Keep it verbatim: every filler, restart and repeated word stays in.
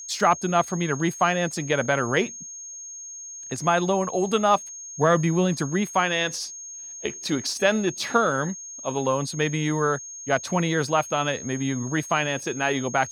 It's dropped enough for me to refinance and get a better rate? Is my loan old enough where I would be willing to refinance to extend the term of the loan? So maybe you were, you got twenty years left on it. Maybe you refinance it. Now you go back